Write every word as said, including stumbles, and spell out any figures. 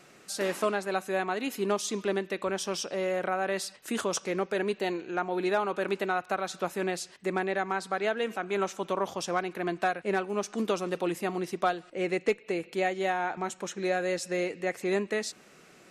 eh, zonas de la Ciudad de Madrid y no simplemente con esos eh, radares fijos que no permiten la movilidad o no permiten adaptar las situaciones de manera más variable. También los fotorrojos se van a incrementar en algunos puntos donde Policía Municipal eh, detecte que haya más posibilidades de, de accidentes.